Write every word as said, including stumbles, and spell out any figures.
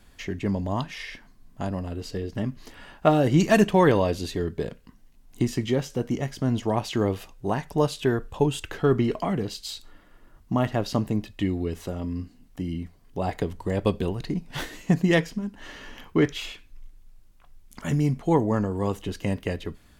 or Jim Amash, I don't know how to say his name, uh, he editorializes here a bit. He suggests that the X-Men's roster of lackluster post-Kirby artists might have something to do with um, the lack of grabability in the X-Men, which, I mean, poor Werner Roth just can't catch a